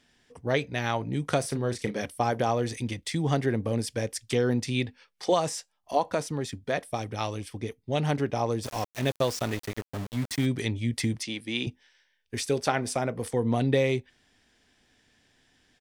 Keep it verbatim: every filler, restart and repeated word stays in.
Right now, new customers can bet five dollars and get two hundred in bonus bets guaranteed. Plus, all customers who bet five dollars will get one hundred dollars off N F L Sunday Ticket from YouTube and YouTube T V. There's still time to sign up before Monday.